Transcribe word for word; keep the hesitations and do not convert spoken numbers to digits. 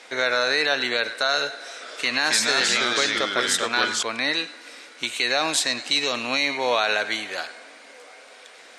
verdadera libertad que nace, que nace del encuentro de personal con Él y que da un sentido nuevo a la vida.